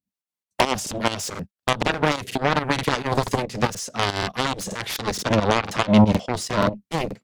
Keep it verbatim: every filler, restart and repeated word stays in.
Awesome, awesome. Uh, by the way, if you want to reach out, you're listening to this, uh, I'm actually spending a lot of time in the wholesale ink